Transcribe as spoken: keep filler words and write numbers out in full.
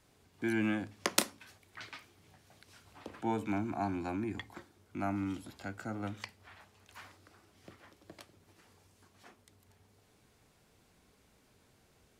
ürünü bozmanın anlamı yok. Namlumuzu takalım.